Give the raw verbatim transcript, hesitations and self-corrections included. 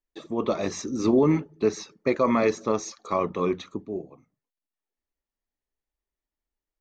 Dold wurde als Sohn des Bäckermeisters Carl Dold geboren.